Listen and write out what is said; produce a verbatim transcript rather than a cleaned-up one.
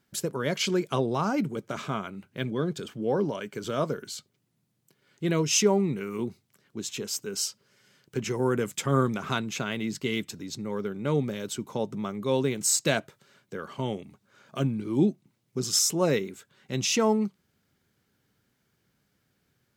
that were actually allied with the Han and weren't as warlike as others. You know, Xiongnu was just this pejorative term the Han Chinese gave to these northern nomads who called the Mongolian steppe their home. A Nu was a slave, and Xiong